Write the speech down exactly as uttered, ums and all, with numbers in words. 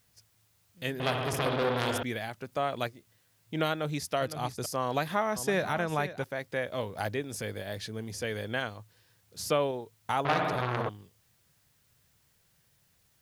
and like it's like Lil Nas be the afterthought. Like, you know, I know he starts know off he the song like how I said. Like I didn't I like the fact that oh I didn't say that actually. Let me say that now. So I liked um